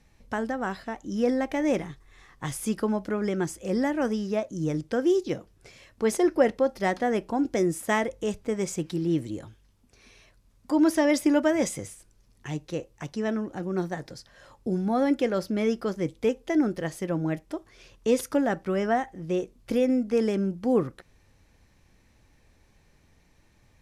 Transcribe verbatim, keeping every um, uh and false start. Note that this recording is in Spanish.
espalda baja y en la cadera, así como problemas en la rodilla y el tobillo, pues el cuerpo trata de compensar este desequilibrio. ¿Cómo saber si lo padeces? Hay que, aquí van un, algunos datos. Un modo en que los médicos detectan un trasero muerto es con la prueba de Trendelenburg.